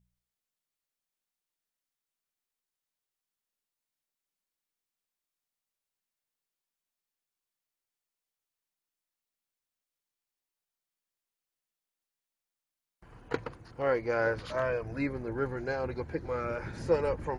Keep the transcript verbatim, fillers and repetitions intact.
Alright guys, I am leaving the river now to go pick my son up from